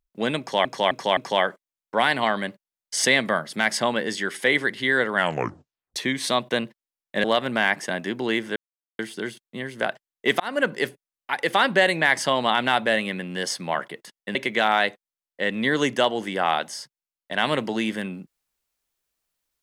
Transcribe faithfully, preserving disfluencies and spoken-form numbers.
Wyndham Clark, Clark, Clark, Clark, Brian Harman, Sam Burns. Max Homa is your favorite here at around like two something and eleven max, and I do believe there, there's there's there's value. If I'm gonna if if I'm betting Max Homa, I'm not betting him in this market. And take a guy at nearly double the odds, and I'm gonna believe in